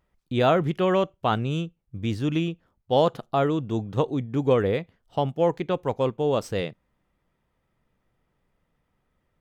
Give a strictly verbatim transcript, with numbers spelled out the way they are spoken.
ইয়াৰ ভিতৰত পানী, বিজুলী, পথ আৰু দুগ্ধ উদ্যোগৰে সম্পৰ্কিত প্ৰকল্পও আছে।